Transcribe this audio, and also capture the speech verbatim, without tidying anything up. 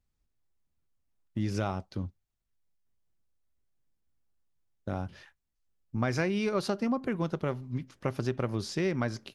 Exato. Tá. Mas aí eu só tenho uma pergunta para para fazer para você, mas que